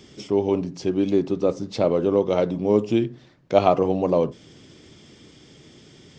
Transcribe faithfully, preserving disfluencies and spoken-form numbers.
hlohong ditshebeletso tsa setjhaba jwalo ka ha di ngotswe ka hare ho molao.